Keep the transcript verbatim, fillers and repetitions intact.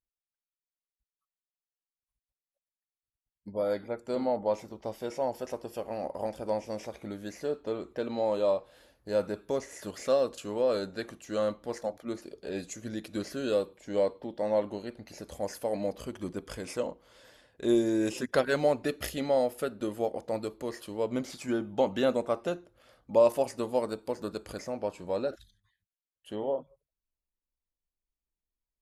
Bah exactement, bah c'est tout à fait ça. En fait, ça te fait ren- rentrer dans un cercle vicieux tel- tellement il y a, il y a des posts sur ça, tu vois, et dès que tu as un post en plus et tu cliques dessus, il y a- tu as tout un algorithme qui se transforme en truc de dépression. Et c'est carrément déprimant en fait de voir autant de posts, tu vois. Même si tu es bon, bien dans ta tête, bah à force de voir des posts de dépression, bah tu vas l'être, tu vois.